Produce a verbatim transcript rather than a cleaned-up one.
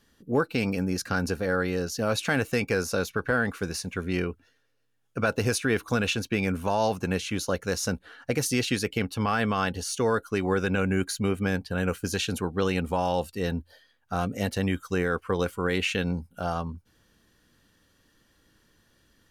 working in these kinds of areas. You know, I was trying to think as I was preparing for this interview about the history of clinicians being involved in issues like this. And I guess the issues that came to my mind historically were the no nukes movement. And I know physicians were really involved in um, anti-nuclear proliferation. Um,